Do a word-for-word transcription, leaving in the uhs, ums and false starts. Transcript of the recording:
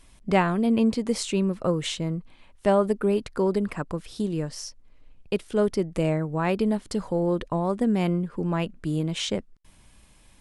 Down and into the stream of ocean fell the great golden cup of Helios. It floated there wide enough to hold all the men who might be in a ship.